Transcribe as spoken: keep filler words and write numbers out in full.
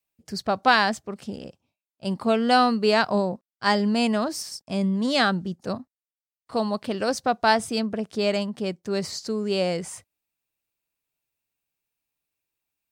tus papás, porque en Colombia, o al menos en mi ámbito, como que los papás siempre quieren que tú estudies